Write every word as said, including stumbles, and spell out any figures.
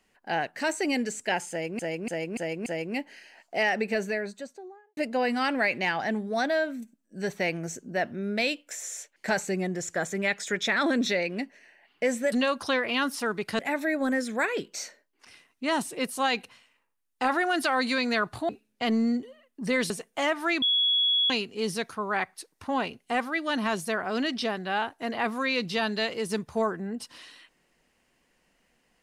uh, cussing and discussing, sing, sing, sing, sing, uh, because there's just a lot of it going on right now. And one of the things that makes cussing and discussing extra challenging is that no clear answer because everyone is right. Yes, it's like everyone's arguing their point, and there's every point is a correct point. Everyone has their own agenda, and every agenda is important.